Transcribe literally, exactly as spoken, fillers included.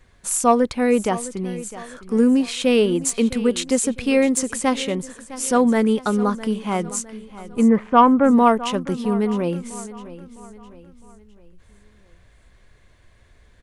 Solitary destinies, gloomy shades into which disappear in succession so many unlucky heads in the somber march of the human race.